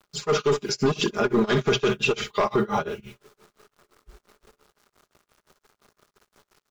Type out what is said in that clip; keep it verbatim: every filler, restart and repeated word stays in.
Die Vorschrift ist nicht in allgemeinverständlicher Sprache gehalten.